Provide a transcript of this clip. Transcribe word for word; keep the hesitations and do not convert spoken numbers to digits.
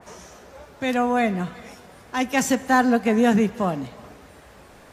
Pero bueno, hay que aceptar lo que Dios dispone.